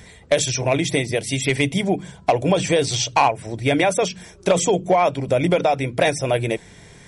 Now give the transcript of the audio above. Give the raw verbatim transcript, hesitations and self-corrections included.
Este jornalista em exercício efetivo, algumas vezes alvo de ameaças, traçou o quadro da liberdade de imprensa na Guiné.